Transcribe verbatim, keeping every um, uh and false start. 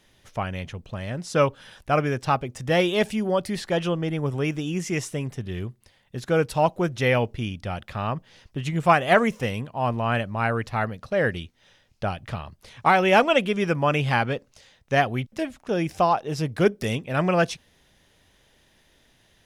financial plan. So that'll be the topic today. If you want to schedule a meeting with Lee, the easiest thing to do is go to talk with J L P dot com, but you can find everything online at my retirement clarity dot com. All right, Lee, I'm going to give you the money habit that we typically thought is a good thing, and I'm going to let you